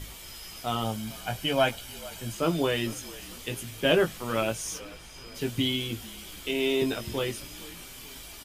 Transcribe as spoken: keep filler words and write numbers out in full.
Um, I feel like in some ways it's better for us to be in a place